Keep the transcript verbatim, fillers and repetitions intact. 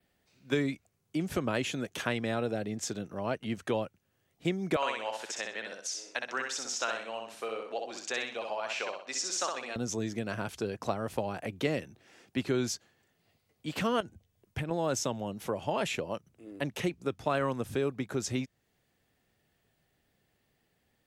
The information that came out of that incident, right? You've got him going off for ten minutes and Brimson staying on for what was deemed a high shot. This is something Annesley's going to have to clarify again, because you can't penalise someone for a high shot mm. and keep the player on the field because he